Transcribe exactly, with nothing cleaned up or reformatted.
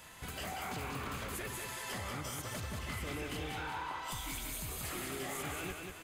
その